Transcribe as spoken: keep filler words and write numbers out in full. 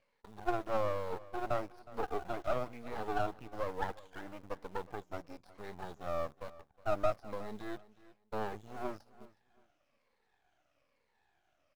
But, uh, I don't usually have a lot of people that watch streaming, but the one person I did stream was, uh, uh Maximilian dude. Uh, he was,